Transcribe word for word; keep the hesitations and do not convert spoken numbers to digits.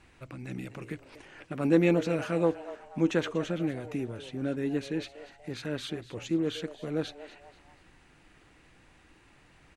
la pandemia, porque la pandemia nos ha dejado muchas cosas negativas y una de ellas es esas eh, posibles secuelas